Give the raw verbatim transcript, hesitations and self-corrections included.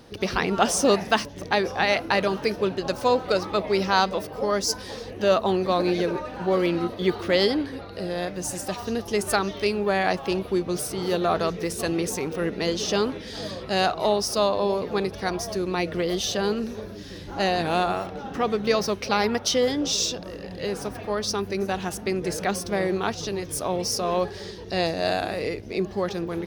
behind us, so that I, I, I don't think will be the focus, but we have of course the ongoing war in Ukraine. Uh, this is definitely something where I think we will see a lot of this and misinformation. Uh, also when it comes to migration, uh, probably also climate change is of course something that has been discussed very much, and it's also uh, important when